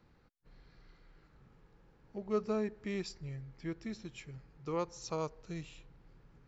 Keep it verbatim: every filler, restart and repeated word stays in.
угадай песни две тысячи двадцатый